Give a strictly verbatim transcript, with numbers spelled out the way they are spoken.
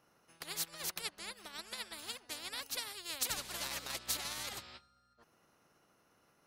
Christmas के दिन मांगना नहीं देना चाहिए।